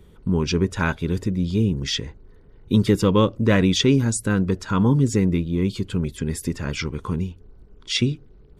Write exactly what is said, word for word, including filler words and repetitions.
موجب تغییرات دیگه‌ای میشه. این کتابا دریچه‌ای هستن به تمام زندگیایی که تو میتونستی تجربه کنی. چی؟